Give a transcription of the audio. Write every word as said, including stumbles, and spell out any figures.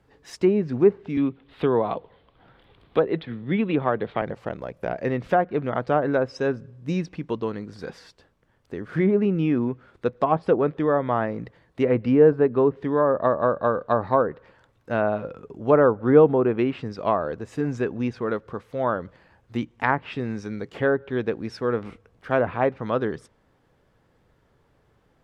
stays with you throughout. But it's really hard to find a friend like that. And in fact, Ibn Ata'illah says these people don't exist. They really knew the thoughts that went through our mind, the ideas that go through our, our, our, our, our heart, uh, what our real motivations are, the sins that we sort of perform, the actions and the character that we sort of try to hide from others.